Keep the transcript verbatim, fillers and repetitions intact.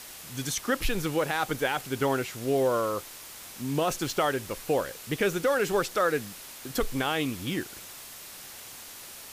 the descriptions of what happens after the Dornish War must have started before it. Because the Dornish War started, it took nine years.